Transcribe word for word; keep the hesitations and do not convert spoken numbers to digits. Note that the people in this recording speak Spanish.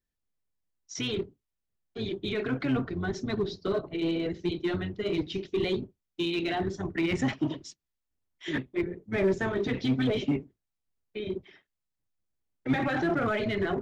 Sí, y, y yo creo que lo que más me gustó, eh, definitivamente el Chick-fil-A, y grandes hamburguesas. me, me gusta mucho el Chick-fil-A. Y me falta probar In-N-Out,